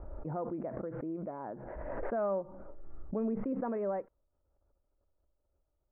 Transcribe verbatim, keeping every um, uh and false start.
we hope we get perceived as. So when we see somebody like